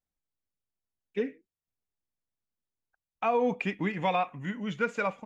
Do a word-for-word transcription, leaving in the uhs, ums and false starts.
Ok. Ah, ok. Oui, voilà. Vu Oujda, c'est la France.